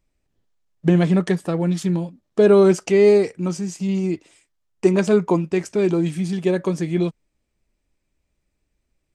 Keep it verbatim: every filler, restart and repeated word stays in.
Me imagino que está buenísimo, pero es que no sé si tengas el contexto de lo difícil que era conseguirlos.